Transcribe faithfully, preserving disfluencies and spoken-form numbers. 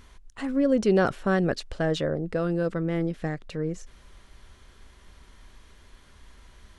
I really do not find much pleasure in going over manufactories.